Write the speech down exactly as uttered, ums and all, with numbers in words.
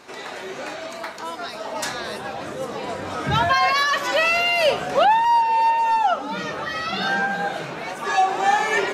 Oh my God. Go Malowski! Woo!